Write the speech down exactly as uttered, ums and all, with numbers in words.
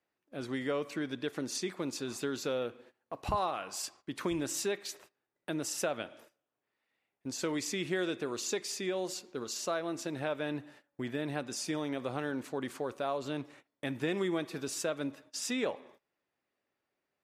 as we go through the different sequences, there's a, a pause between the sixth and the seventh. And so we see here that there were six seals, there was silence in heaven. We then had the sealing of the one hundred forty-four thousand, and then we went to the seventh seal.